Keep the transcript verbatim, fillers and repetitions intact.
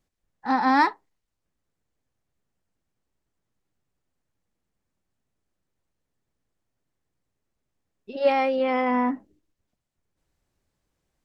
Heeh. Iya, iya.